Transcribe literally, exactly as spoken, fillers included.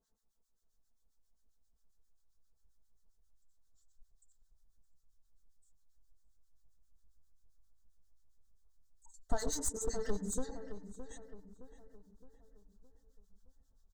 Tá isso que você quer dizer?